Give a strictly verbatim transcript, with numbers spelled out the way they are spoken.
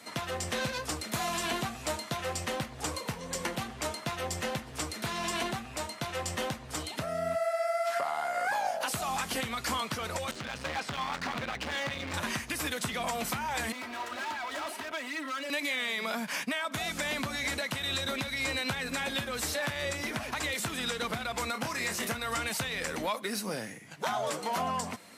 I saw, I came, I conquered, or should I say I saw, I conquered, I came. This little chico on fire, he know now, y'all skipping, he's running the game. Now Big Bang Boogie get that kitty little noogie in a nice, nice little shave. I gave Susie a little pat up on the booty and she turned around and said, walk this way. I was born